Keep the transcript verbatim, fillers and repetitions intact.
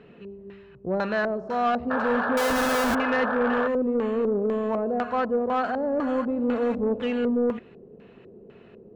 وما صاحبكم بمجنون ولقد رآه بالأفق المبين